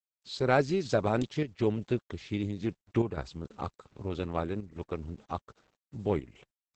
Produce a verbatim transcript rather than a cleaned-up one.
سرازی زبان چھِ جۆم تہٕ کٔشیٖر ہٕنٛزِ ڈوڈاہس منٛز اکھ روزن والٮ۪ن لُکن ہُنٛد اکھ بوئل۔